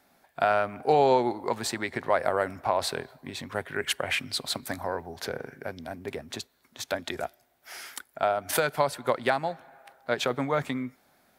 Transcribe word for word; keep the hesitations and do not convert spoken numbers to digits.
Um, or obviously we could write our own parser using regular expressions or something horrible to, and, and again, just, just don't do that. Um, third party, we've got YAML, which I've been working